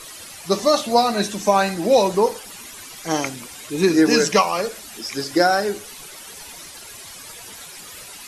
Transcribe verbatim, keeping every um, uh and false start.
The first one is to find Waldo, and this is this guy. It's this guy.